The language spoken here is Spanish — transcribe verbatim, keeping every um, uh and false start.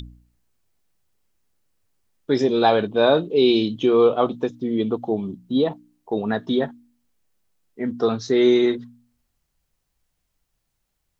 Pues eh, la verdad, eh, yo ahorita estoy viviendo con mi tía, con una tía. Entonces,